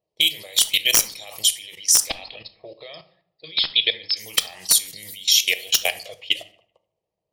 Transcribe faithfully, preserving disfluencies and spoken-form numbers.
Gegenbeispiele sind Kartenspiele wie Skat und Poker sowie Spiele mit simultanen Zügen wie Schere, Stein, Papier.